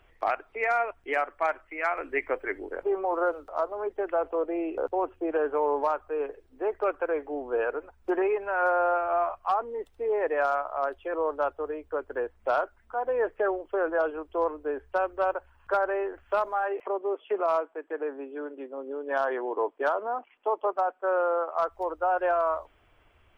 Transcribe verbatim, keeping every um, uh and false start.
parțial, iar parțial de către guvern. În primul rând, anumite datorii pot fi rezolvate de către guvern prin uh, amnistierea acelor datorii către stat, care este un fel de ajutor de stat, dar care s-a mai produs și la alte televiziuni din Uniunea Europeană. Totodată acordarea